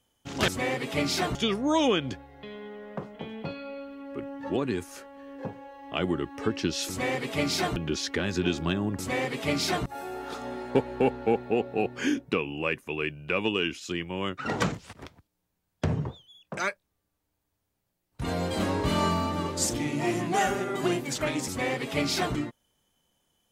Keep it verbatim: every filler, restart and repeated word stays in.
My medication just ruined. But what if I were to purchase medication and disguise it as my own medication? Ho, ho, ho, ho, ho. Delightfully devilish, Seymour. I... Skinner with his crazy medication.